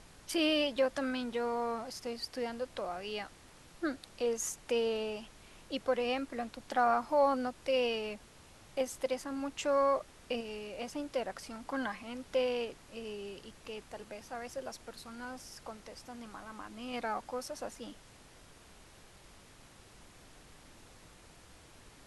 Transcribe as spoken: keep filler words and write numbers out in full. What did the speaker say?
Sí, yo también, yo estoy estudiando todavía. Mm, Este, y por ejemplo, en tu trabajo no te estresa mucho eh, esa interacción con la gente eh, y que tal vez a veces las personas contestan de mala manera o cosas así.